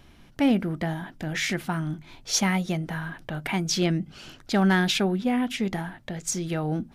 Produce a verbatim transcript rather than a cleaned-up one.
被掳的得释放，瞎眼的得看见，叫那受压制的得自由。